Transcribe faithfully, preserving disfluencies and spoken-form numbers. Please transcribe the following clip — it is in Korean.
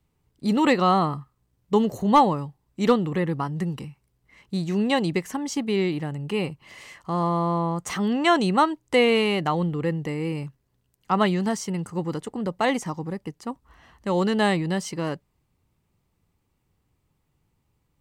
이 노래가 너무 고마워요. 이런 노래를 만든 게. 이 육 년 이백삼십 일이라는 게 어, 작년 이맘때 나온 노래인데 아마 윤하 씨는 그거보다 조금 더 빨리 작업을 했겠죠? 근데 어느 날 윤하 씨가